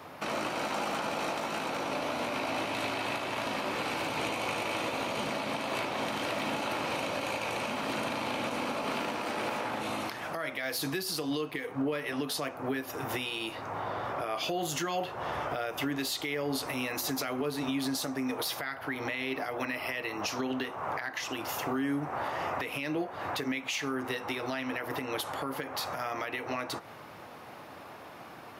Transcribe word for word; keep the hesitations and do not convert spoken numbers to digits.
Alright guys, so this is a look at what it looks like with the uh, holes drilled uh, through the scales, and since I wasn't using something that was factory made, I went ahead and drilled it actually through the handle to make sure that the alignment, everything was perfect. Um, I didn't want it to